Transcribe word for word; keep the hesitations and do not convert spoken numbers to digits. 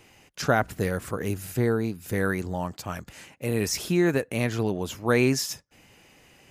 trapped there for a very, very long time. And it is here that Angela was raised.